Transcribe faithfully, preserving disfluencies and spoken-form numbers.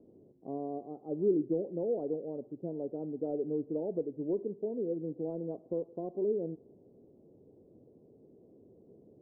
Uh, I really don't know. I don't want to pretend like I'm the guy that knows it all, but it's working for me. Everything's lining up per- properly, and